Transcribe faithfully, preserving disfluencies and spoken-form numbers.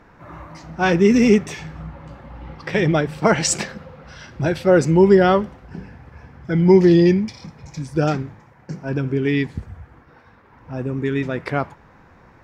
I did it. Okay, my first, my first moving out and moving in is done. I don't believe, I don't believe I crap.